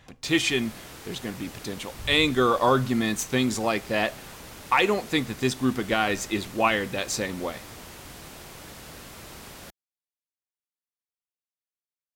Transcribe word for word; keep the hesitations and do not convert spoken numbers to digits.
competition. There's going to be potential anger, arguments, things like that. I don't think that this group of guys is wired that same way.